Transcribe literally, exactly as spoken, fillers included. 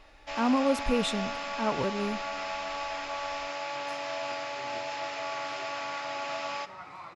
Alma was patient, outwardly.